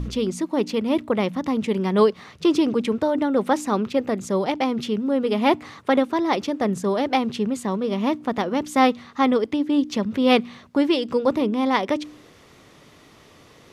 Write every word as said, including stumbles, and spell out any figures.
Trình Sức khỏe trên hết của Đài Phát thanh Truyền hình Hà Nội. Chương trình của chúng tôi đang được phát sóng trên tần số ép em chín mươi mê ga héc và được phát lại trên tần số ép em chín mươi sáu mê ga héc và tại website hanoitv chấm vn. Quý vị cũng có thể nghe lại các